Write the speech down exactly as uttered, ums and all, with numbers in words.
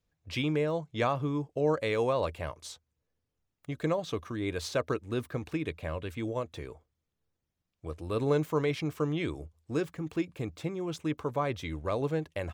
Gmail, Yahoo, or A O L accounts. You can also create a separate LiveComplete account if you want to. With little information from you, LiveComplete continuously provides you relevant and